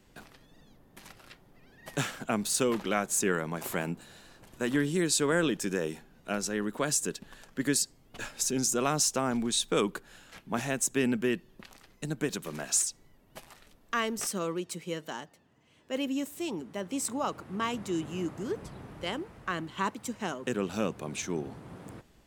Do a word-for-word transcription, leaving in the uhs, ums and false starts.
I'm so glad, Sarah, my friend, that you're here so early today, as I requested, because since the last time we spoke, my head's been a bit... in a bit of a mess. I'm sorry to hear that. But if you think that this walk might do you good, then I'm happy to help. It'll help, I'm sure.